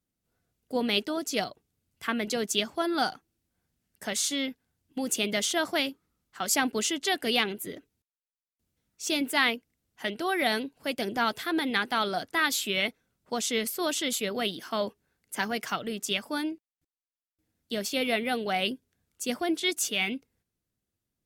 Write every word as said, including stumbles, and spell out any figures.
过没多久，他们就结婚了。可是，目前的社会好像不是这个样子。现在，很多人会等到他们拿到了大学或是硕士学位以后，才会考虑结婚。有些人认为，结婚之前，